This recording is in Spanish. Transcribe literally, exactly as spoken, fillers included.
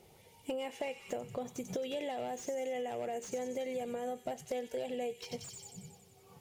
En efecto, constituye la base de la elaboración del llamado pastel tres leches.